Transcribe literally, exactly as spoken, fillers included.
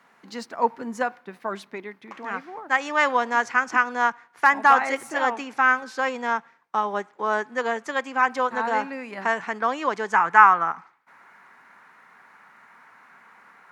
It just opens up to First Peter two twenty-four. 那因为我呢常常呢翻到这这个地方，所以呢，呃，我我那个这个地方就那个很很容易我就找到了。